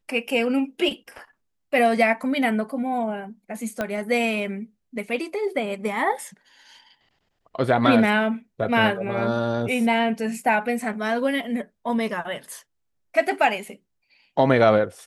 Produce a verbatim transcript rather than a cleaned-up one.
que quede en un pic, pero ya combinando como las historias de, de Fairy Tales, de, de hadas, O sea, y más. nada, O sea, más, tenerlo ¿no? Y más nada, entonces estaba pensando algo en, en Omegaverse. ¿Qué te parece? Omegaverse.